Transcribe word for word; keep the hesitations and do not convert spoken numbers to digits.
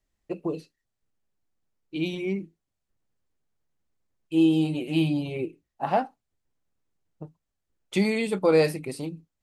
Después. Y, y, y, ajá. Sí, se podría decir que sí.